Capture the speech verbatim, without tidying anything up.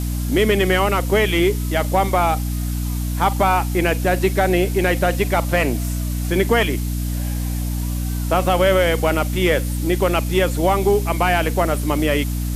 Mimi nimeona kweli ya kwamba hapa inahitajika ni inahitajika fence. Si ni kweli? Sasa wewe bwana P S, niko na P S wangu ambaye alikuwa anasimamia hiki.